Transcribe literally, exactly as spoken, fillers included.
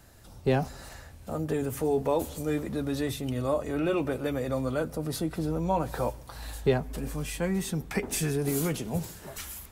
Yeah. Undo the four bolts, move it to the position you like. You're a little bit limited on the length, obviously, because of the monocoque. Yeah. But if I show you some pictures of the original,